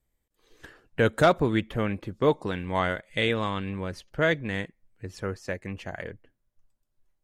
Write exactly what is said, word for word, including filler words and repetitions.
The couple returned to Brooklyn while Eilon was pregnant with her second child.